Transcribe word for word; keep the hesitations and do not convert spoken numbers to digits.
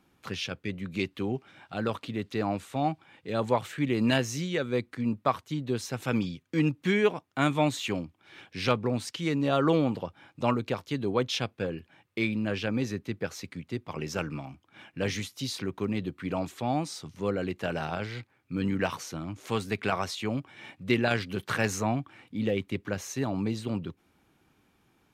échappé du ghetto alors qu'il était enfant et avoir fui les nazis avec une partie de sa famille. Une pure invention. Jablonski est né à Londres, dans le quartier de Whitechapel, et il n'a jamais été persécuté par les Allemands. La justice le connaît depuis l'enfance, vol à l'étalage, menu larcin, fausse déclaration. Dès l'âge de treize ans, il a été placé en maison de